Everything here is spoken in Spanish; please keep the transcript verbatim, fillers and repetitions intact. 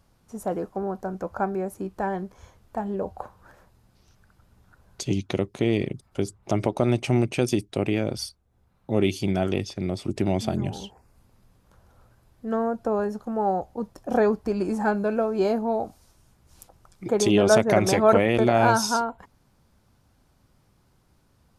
necesario como tanto cambio así tan, tan loco. Sí, creo que pues tampoco han hecho muchas historias originales en los últimos No, años. no, todo es como ut- reutilizando lo viejo, Sí, o queriéndolo hacer sacan mejor, pero secuelas. ajá,